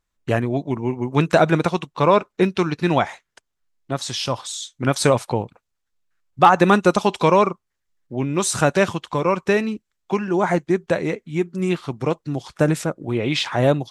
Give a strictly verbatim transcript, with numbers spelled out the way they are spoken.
يعني و... و... و... وانت قبل ما تاخد القرار انتوا الاتنين واحد، نفس الشخص بنفس الافكار. بعد ما انت تاخد قرار والنسخة تاخد قرار تاني، كل واحد بيبدأ ي- يبني خبرات مختلفة ويعيش حياة